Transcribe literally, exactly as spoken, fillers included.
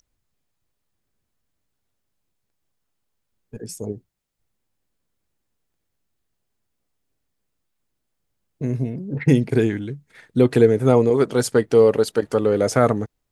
Estoy. Ujú. Increíble. Lo que le meten a uno respecto, respecto a lo de las armas.